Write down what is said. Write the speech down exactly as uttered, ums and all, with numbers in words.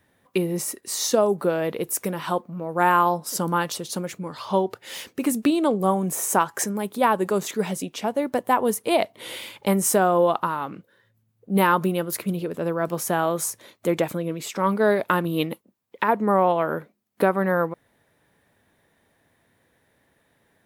is so good. It's going to help morale so much. There's so much more hope because being alone sucks. And like, yeah, the ghost crew has each other, but that was it. And so, um, now being able to communicate with other rebel cells, they're definitely going to be stronger. I mean, Admiral or Governor,